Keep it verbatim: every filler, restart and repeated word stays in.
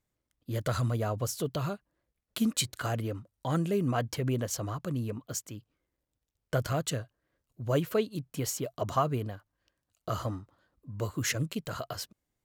यतः मया वस्तुतः किञ्चित् कार्यम् आन्लैन् माध्यमेन समापनीयम् अस्ति, तथा च वै फ़ै इत्यस्य अभावेन अहं बहु शङ्कितः अस्मि।